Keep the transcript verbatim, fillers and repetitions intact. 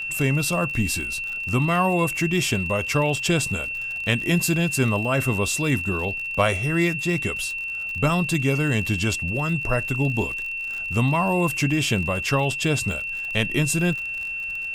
Famous art pieces, The Marrow of Tradition by Charles Chesnutt, and Incidents in the Life of a Slave Girl by Harriet Jacobs, bound together into just one practical book. The Marrow of Tradition by Charles Chesnutt and Incident